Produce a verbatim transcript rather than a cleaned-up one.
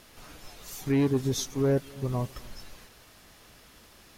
Free registrware do not.